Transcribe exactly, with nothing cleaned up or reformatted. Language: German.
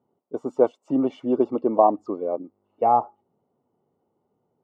ist es ja ziemlich schwierig, mit dem warm zu werden. Ja.